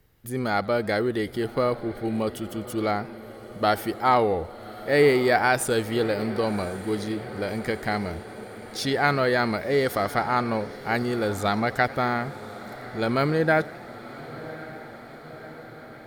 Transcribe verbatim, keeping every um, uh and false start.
dime abe ga wuiɖekɛ ƒe ƒoƒome tututu la, bafi awɔ eye ya ase vi le ŋdɔ me godzi le ŋkekea me. Tsi anɔ yame eye fafa anɔ anyi le zã me katã. Le memlɛ ɖa